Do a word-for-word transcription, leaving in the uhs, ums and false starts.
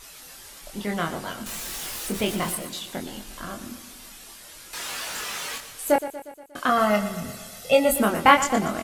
you're not alone. It's a big message for me. Um, so, um, in this moment, back to the moment.